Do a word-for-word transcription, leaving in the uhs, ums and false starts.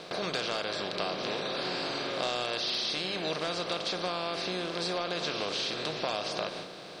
Cum deja rezultatul și urmează doar ceva fi ziua alegerilor și după asta